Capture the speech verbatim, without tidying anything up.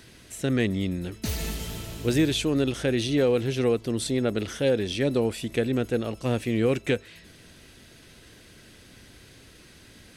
ثمانين. وزير الشؤون الخارجية والهجرة والتونسيين بالخارج يدعو في كلمة ألقاها في نيويورك